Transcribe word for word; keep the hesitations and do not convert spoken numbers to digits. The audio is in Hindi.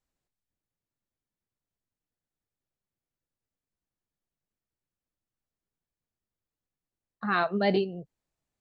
हाँ, मरीन।